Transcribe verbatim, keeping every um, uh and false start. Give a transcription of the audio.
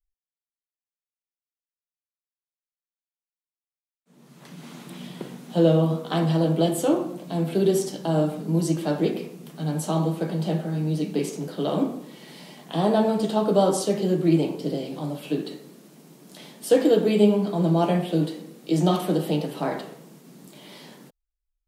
Hello, I'm Helen Bledsoe. I'm flutist of Musikfabrik, an ensemble for contemporary music based in Cologne. And I'm going to talk about circular breathing today on the flute. Circular breathing on the modern flute is not for the faint of heart.